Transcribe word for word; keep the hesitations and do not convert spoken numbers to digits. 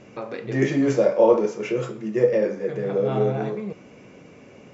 they should use like all the social media apps that they were uh,